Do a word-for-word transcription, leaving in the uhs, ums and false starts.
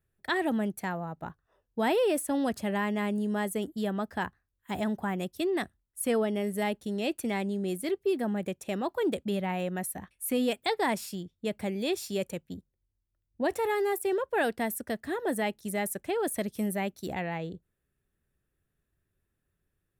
ƙara mantawa ba. Waye ya san wace rana ni ma zan iya maka a 'yan kwanakin nan? Sai wannan zakin ya yi tunani mai zurfi game da taimakon da ɓera ya masa. Sai ya ɗaga shi ya kalle shi ya tafi. Wata rana sai mafarauta suka kama zaki za su kai wa sarkin zaki a raye.